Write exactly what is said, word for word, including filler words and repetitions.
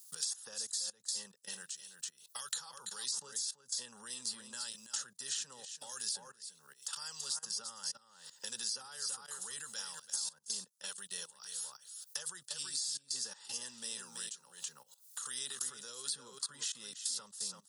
aesthetics, and energy. Our copper bracelets and rings unite traditional artisanry, timeless design, and a desire for greater balance in everyday life. Every piece is a handmade original, created for those who appreciate something